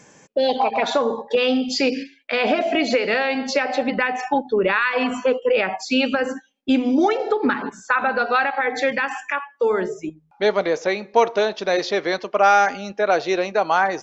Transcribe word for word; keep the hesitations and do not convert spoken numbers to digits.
Pipoca, cachorro-quente, é, refrigerante, atividades culturais, recreativas e muito mais. Sábado agora a partir das quatorze. Bem, Vanessa, é importante, né, este evento para interagir ainda mais